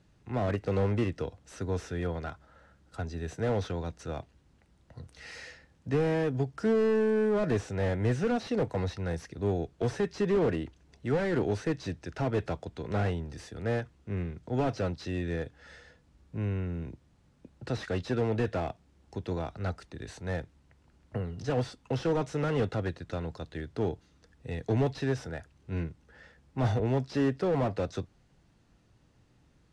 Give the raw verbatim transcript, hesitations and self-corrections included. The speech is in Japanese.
まあ割とのんびりと過ごすような感じですね、お正月は。で、僕はですね、珍しいのかもしれないですけど、おせち料理、いわゆるおせちって食べたことないんですよね。うん。おばあちゃん家で、うん、確か一度も出たことがなくてですね。うん。じゃあお、お正月何を食べてたのかというと、えー、お餅ですね。うん。まあ、お餅と、またちょっ